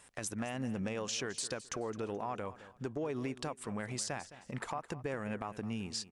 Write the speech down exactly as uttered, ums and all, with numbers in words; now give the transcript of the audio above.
As the man in the mail shirt stepped toward little Otto, the boy leaped up from where he sat and caught the Baron about the knees.